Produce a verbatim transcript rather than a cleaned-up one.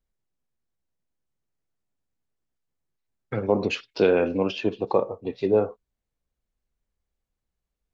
أنا برضه شفت نور الشريف لقاء قبل كده.